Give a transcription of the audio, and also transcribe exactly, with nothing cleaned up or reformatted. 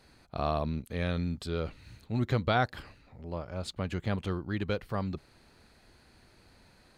Um, and uh, when we come back, I'll uh, ask my Joe Campbell to read a bit from the